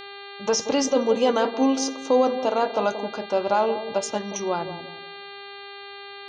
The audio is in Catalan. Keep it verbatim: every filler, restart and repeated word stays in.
Després de morir a Nàpols fou enterrat a la cocatedral de Sant Joan.